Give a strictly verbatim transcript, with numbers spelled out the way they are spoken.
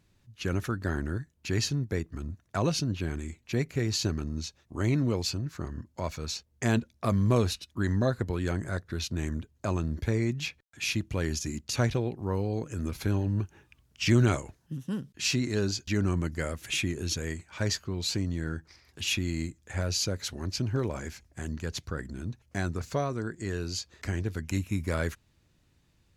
Jennifer Garner, Jason Bateman, Allison Janney, J K. Simmons, Rainn Wilson from Office, and a most remarkable young actress named Ellen Page. She plays the title role in the film Juno. Mm-hmm. She is Juno MacGuff. She is a high school senior. She has sex once in her life and gets pregnant. And the father is kind of a geeky guy.